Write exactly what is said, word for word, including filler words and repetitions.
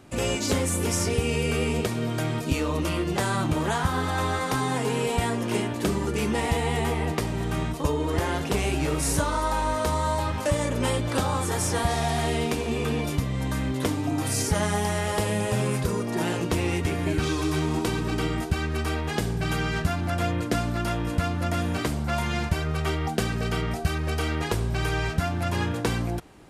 Sì, io mi innamorai anche tu di me, ora che io so per me cosa sei, tu sei tutto e anche di più.